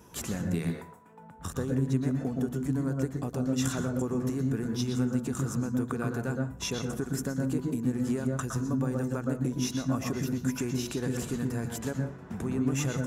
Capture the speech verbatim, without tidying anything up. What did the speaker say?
Kitlendi. Xitoy rejimi o'n to'rtinchi navbatlik atalmış xalq qurultiyi birinchi yig'indagi xizmat doklatidan Sharq Turkistondagi energiya qazilma boyliqlarini echishni oshirishni kuchaytirish kerakligini ta'kidlab, bu yilmi Sharq